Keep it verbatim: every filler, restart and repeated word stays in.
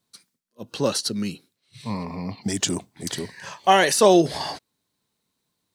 a plus to me. Mm-hmm. Me too. Me too. All right. So